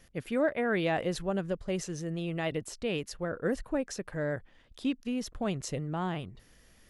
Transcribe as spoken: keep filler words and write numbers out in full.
If your area is one of the places in the United States where earthquakes occur, keep these points in mind.